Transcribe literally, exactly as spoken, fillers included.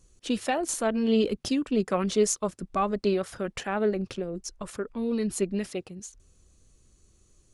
She felt suddenly acutely conscious of the poverty of her traveling clothes, of her own insignificance.